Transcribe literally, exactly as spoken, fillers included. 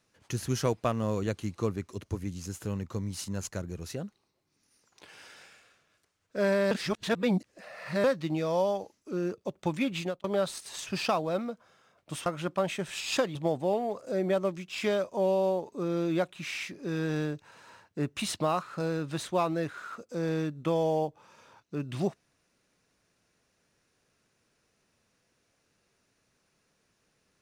Czy słyszał pan o jakiejkolwiek odpowiedzi ze strony komisji na skargę Rosjan? E, średnio y, odpowiedzi natomiast słyszałem, to fakt, że pan się wszczeli z mową, y, mianowicie o y, jakichś y, y, pismach y, wysłanych y, do y, dwóch